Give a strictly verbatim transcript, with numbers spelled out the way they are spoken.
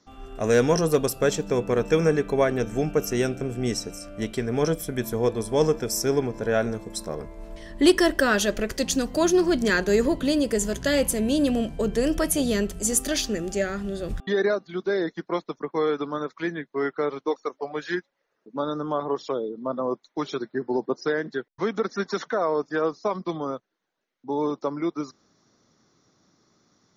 Але я можу забезпечити оперативне лікування двом пацієнтам в місяць, які не можуть собі цього дозволити в силу матеріальних обставин. Лікар каже, практично кожного дня до його клініки звертається мінімум один пацієнт зі страшним діагнозом. Є ряд людей, які просто приходять до мене в клініку і кажуть: доктор, поможіть, в мене немає грошей. В мене от куча таких було пацієнтів. Вибір це тяжка, от я сам думаю, бо там люди з